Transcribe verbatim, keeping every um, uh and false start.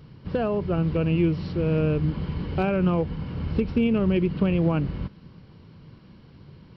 cells, I'm gonna use um, I don't know, sixteen or maybe twenty-one.